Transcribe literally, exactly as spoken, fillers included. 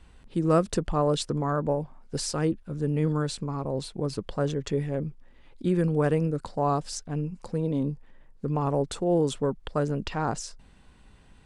He loved to polish the marble. The sight of the numerous models was a pleasure to him. Even wetting the cloths and cleaning the model tools were pleasant tasks.